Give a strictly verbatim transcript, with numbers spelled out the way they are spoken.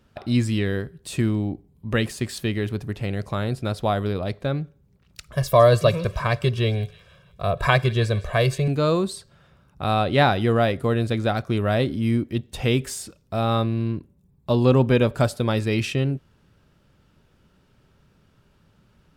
easier to break six figures with retainer clients, and that's why I really like them. As far as like mm-hmm. the packaging, uh, packages and pricing goes, uh, yeah, you're right. Gordon's exactly right. You it takes um, a little bit of customization.